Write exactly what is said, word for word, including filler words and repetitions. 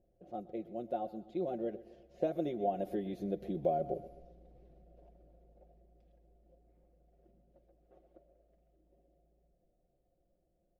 It's on page one thousand two hundred seventy-one if you're using the Pew Bible.